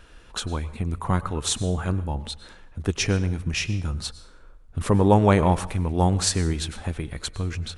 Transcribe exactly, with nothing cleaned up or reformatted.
Away came the crackle of small hand bombs and the churning of machine guns, and from a long way off came a long series of heavy explosions.